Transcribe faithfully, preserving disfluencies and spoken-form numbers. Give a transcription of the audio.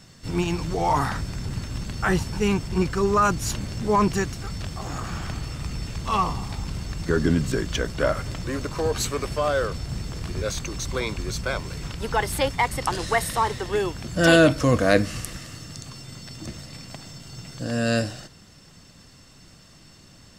mean war. I think Nikolaz wanted... Oh. Garganidze checked out. Leave the corpse for the fire. Be less to explain to his family. You've got a safe exit on the west side of the room. Uh, poor guy. Uh,